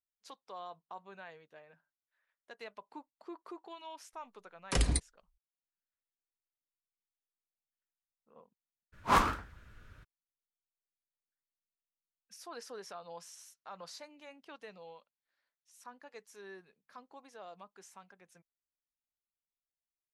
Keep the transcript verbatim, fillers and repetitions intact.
ちょっとあ危ないみたいな。だってやっぱく、く、くこのスタンプとかないじゃないですか。そうそうです、そうです。あの、すあの、宣言協定のさんかげつ、観光ビザはマックスさんかげつ